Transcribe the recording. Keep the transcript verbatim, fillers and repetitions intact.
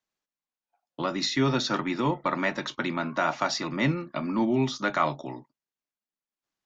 L'edició de servidor permet experimentar fàcilment amb núvols de càlcul.